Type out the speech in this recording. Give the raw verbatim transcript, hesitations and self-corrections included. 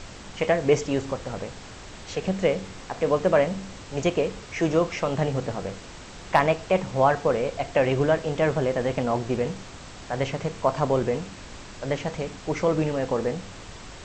সেটার best use করতে হবে। সেক্ষেত্রে আপনি বলতে পারেন নিজেকে সুযোগ সন্ধানী হতে হবে। কানেক্টেড হওয়ার পরে একটা রেগুলার ইন্টারভালে তাদেরকে নক দিবেন, তাদের সাথে কথা বলবেন, তাদের সাথে কুশল বিনিময় করবেন,